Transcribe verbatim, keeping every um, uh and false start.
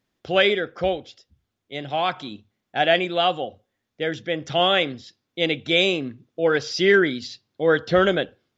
played or coached in hockey at any level, there's been times in a game or a series or a tournament